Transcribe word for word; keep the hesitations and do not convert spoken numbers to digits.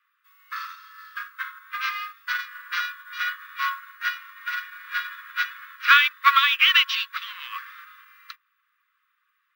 Time for my energy core!